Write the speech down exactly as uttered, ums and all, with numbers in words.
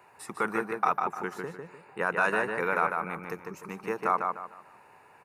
शुक्र दे दे आपको फिर से याद आ जाए कि अगर आपने अब तक कुछ नहीं किया तो आप